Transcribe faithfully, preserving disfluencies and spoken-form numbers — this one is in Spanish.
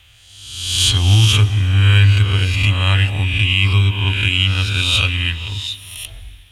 Se usa comúnmente para estimar el contenido de proteínas en los alimentos.